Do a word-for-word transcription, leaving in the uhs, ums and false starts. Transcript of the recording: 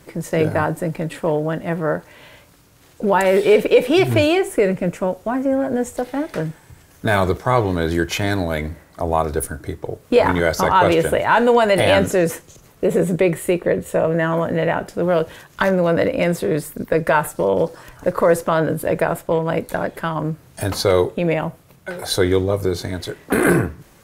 can say yeah. God's in control whenever. Why, if, if, he, if he is in control, why is he letting this stuff happen? Now, the problem is you're channeling a lot of different people yeah. when you ask that well, obviously. question. Obviously. I'm the one that and answers, this is a big secret, so now I'm letting it out to the world. I'm the one that answers the gospel, the correspondence at gospel light dot com and so, email. So you'll love this answer.